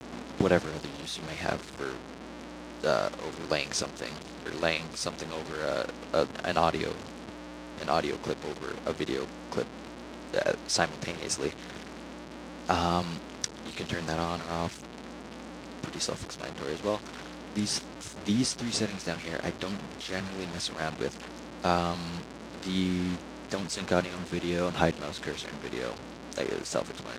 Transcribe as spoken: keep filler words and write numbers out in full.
whatever other use you may have for uh, overlaying something, or laying something over a, a, an audio, an audio clip over a video clip uh, simultaneously. Um, you can turn that on or off. Pretty self-explanatory as well. These these three settings down here, I don't generally mess around with. Um, the don't sync audio and video and hide mouse cursor in video. That is self-explanatory.